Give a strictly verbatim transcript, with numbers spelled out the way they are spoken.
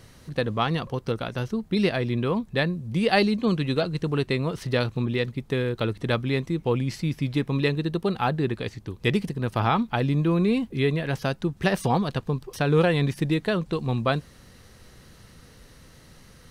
Kita ada banyak portal kat atas tu. Pilih iLindung, dan di iLindung tu juga kita boleh tengok sejarah pembelian kita. Kalau kita dah beli nanti, polisi sijil pembelian kita tu pun ada dekat situ. Jadi kita kena faham iLindung ni ianya adalah satu platform ataupun saluran yang disediakan untuk membantu